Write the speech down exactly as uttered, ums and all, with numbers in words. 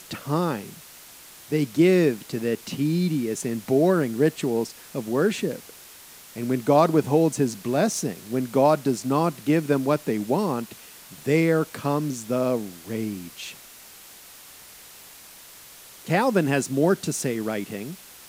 time they give to the tedious and boring rituals of worship. And when God withholds his blessing, when God does not give them what they want, there comes the rage. Calvin has more to say, writing,